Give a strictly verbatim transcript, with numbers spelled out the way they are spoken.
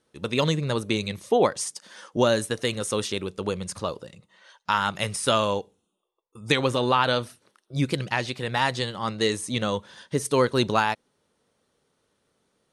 But the only thing that was being enforced was the thing associated with the women's clothing. Um, and so there was a lot of, you can, as you can imagine, on this, you know, historically Black